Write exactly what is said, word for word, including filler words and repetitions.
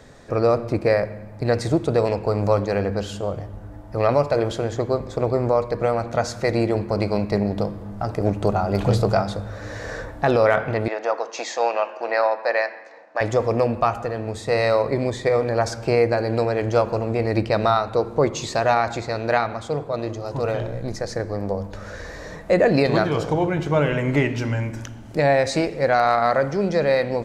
Prodotti che innanzitutto devono coinvolgere le persone e una volta che le persone sono coinvolte proviamo a trasferire un po' di contenuto, anche culturale in questo caso. Allora nel videogioco ci sono alcune opere, ma il gioco non parte nel museo, il museo nella scheda, nel nome del gioco non viene richiamato, poi ci sarà, ci si andrà, ma solo quando il giocatore okay. inizia a essere coinvolto. E da lì è nato... Quindi lo scopo principale è l'engagement? Eh, sì, era raggiungere nuovi